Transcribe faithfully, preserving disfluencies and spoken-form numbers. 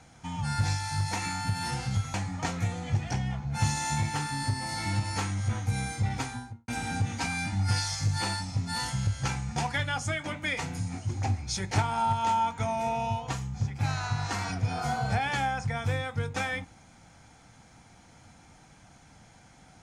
Okay, now sing with me. Chicago, Chicago has got everything.